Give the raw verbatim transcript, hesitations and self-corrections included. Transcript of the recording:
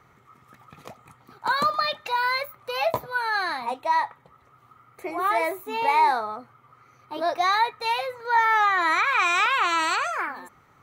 Oh my gosh, this one! I got Princess Belle. I Look. got this one!